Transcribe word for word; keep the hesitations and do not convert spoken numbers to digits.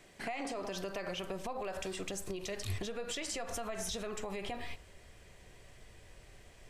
chęcią też do tego, żeby w ogóle w czymś uczestniczyć, żeby przyjść i obcować z żywym człowiekiem.